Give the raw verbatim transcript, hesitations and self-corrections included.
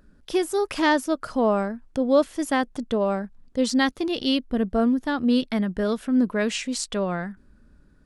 Kizzle kazzle core, the wolf is at the door. There's nothing to eat but a bone without meat and a bill from the grocery store.